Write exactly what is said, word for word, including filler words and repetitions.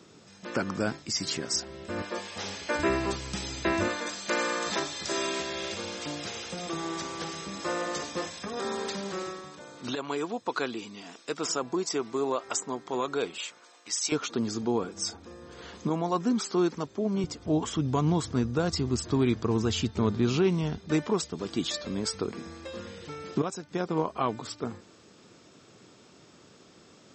Тогда и сейчас. Для моего поколения это событие было основополагающим, из тех, что не забываются. Но молодым стоит напомнить о судьбоносной дате в истории правозащитного движения, да и просто в отечественной истории. двадцать пятого августа